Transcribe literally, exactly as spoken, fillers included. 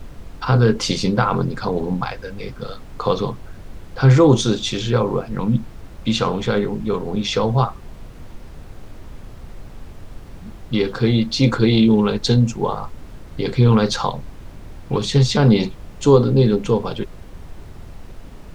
它的体型大嘛，你看我们买的那个烤肉，它肉质其实要软，容易比小龙虾容又容易消化，也可以既可以用来蒸煮啊，也可以用来炒。我像像你做的那种做法就。